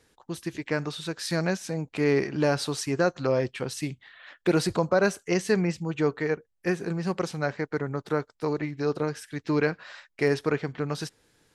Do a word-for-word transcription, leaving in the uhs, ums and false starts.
justificando sus acciones en que la sociedad lo ha hecho así. Pero si comparas ese mismo Joker, es el mismo personaje, pero en otro actor y de otra escritura, que es, por ejemplo, no sé